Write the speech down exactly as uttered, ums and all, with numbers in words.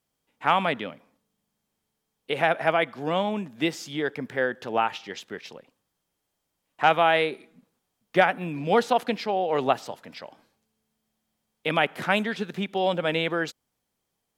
How am I doing? Have, have I grown this year compared to last year spiritually? Have I gotten more self-control or less self-control? Am I kinder to the people and to my neighbors?